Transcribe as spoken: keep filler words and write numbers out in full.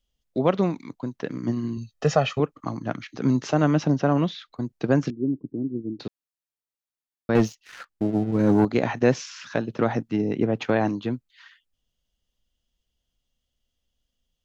وبرضو كنت من تسع شهور، أو لا مش من سنة، مثلا سنة ونص، كنت بنزل اليوم، كنت بنزل بنتواز. وجي أحداث خلت الواحد ي- يبعد شوية عن الجيم.